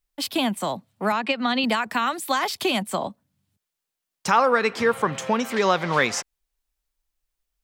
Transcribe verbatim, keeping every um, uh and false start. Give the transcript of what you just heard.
cancel. rocketmoney.com slash cancel. Tyler Reddick here from twenty-three eleven Race.